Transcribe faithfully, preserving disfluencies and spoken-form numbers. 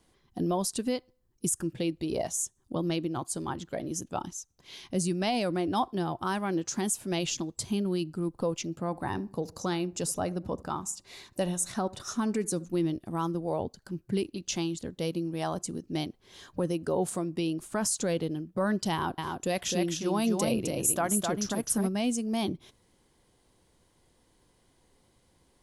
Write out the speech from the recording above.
And most of it is complete B S. Well, maybe not so much Granny's advice. As you may or may not know, I run a transformational ten-week group coaching program called Claim, just like the podcast, that has helped hundreds of women around the world completely change their dating reality with men, where they go from being frustrated and burnt out, out to actually, to actually enjoying, enjoying dating, dating, starting, starting to attract some amazing men.